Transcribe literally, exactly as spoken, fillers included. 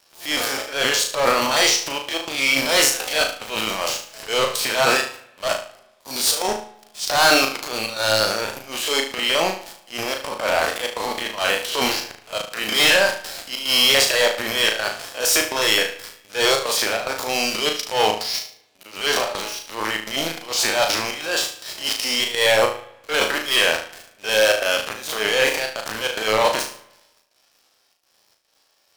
se torna mais útil e mais adiante para todos nós. A oportunidade começou, está no, no seu embrião e não é para parar, é para continuar. Somos a primeira, e esta é a primeira Assembleia da Eurociudade com dois povos dos dois lados do Rio Minho, duas cidades unidas, e que é a primeira da Península Ibérica, a primeira da Europa.